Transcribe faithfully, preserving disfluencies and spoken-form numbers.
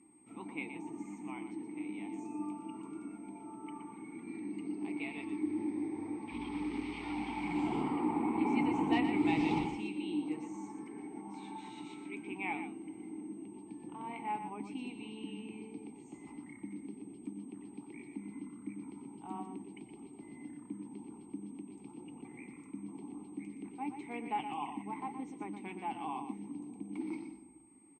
Okay, this is smart. Okay, yes. I get it. You see the Slenderman on the T V just sh freaking out. I have more T Vs. Um, if I turn that off, what happens if I turn that off?